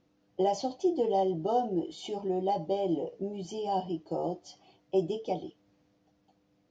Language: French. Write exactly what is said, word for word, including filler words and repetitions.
La sortie de l'album sur le label Musea Records est décalée.